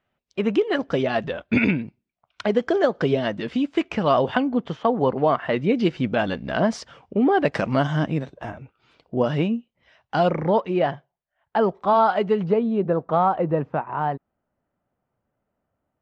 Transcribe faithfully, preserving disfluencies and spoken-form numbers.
إذا قلنا القيادة إذا قلنا القيادة في فكرة أو حنقول تصور واحد يجي في بال الناس وما ذكرناها إلى الآن، وهي الرؤية. القائد الجيد، القائد الفعال.